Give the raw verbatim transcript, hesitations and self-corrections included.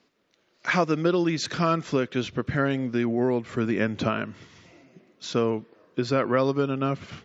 how the Middle East conflict is preparing the world for the end time. So is that relevant enough?